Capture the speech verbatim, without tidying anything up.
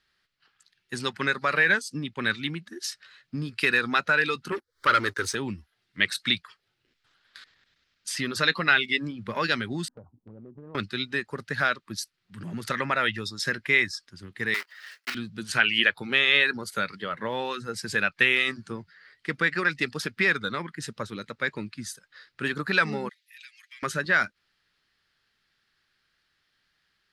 Es no poner barreras, ni poner límites, ni querer matar el otro para meterse uno. Me explico. Si uno sale con alguien y, oiga, me gusta, obviamente en el momento de cortejar, pues uno va a mostrar lo maravilloso de ser que es. Entonces uno quiere salir a comer, mostrar, llevar rosas, ser atento, que puede que con el tiempo se pierda, ¿no? Porque se pasó la etapa de conquista. Pero yo creo que el amor, el amor va más allá.